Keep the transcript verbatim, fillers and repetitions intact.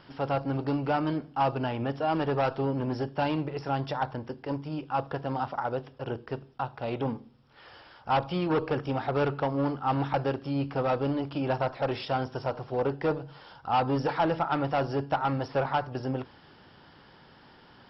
ፈታት ንምግምጋምን ኣብ ናይ መጻ መደባቱ ንምዝታይን ብ29 ጥቅምቲ ኣብ ከተማ ኣፍዓበት ርክብ ኣካይዱም ኣብቲ ወከልቲ ማሕበር ከምኡን ኣብ ማሕደርቲ ከባብን ክኢላታት ሕርሻን ዝተሳተፉ ርክብ ኣብ ዝሓለፈ ዓመታት ዝተዓመ ስራሓት ብዝምል